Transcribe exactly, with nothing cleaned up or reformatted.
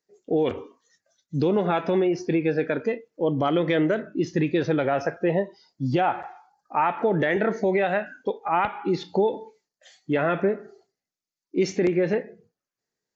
और दोनों हाथों में इस तरीके से करके और बालों के अंदर इस तरीके से लगा सकते हैं। या आपको डैंड्रफ हो गया है तो आप इसको यहाँ पे इस तरीके से